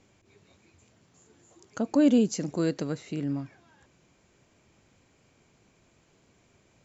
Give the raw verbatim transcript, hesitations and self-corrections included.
какой рейтинг у этого фильма